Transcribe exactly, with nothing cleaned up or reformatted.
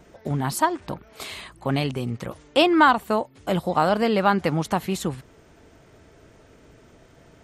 un asalto con él dentro. En marzo, el jugador del Levante, Mustafi, sufrió